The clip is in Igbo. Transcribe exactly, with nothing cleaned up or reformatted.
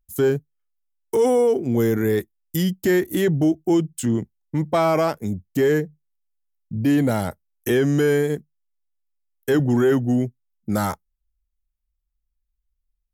mfe, o nwere ike ịbụ otu mpaghara nke dị na-eme egwuregwu na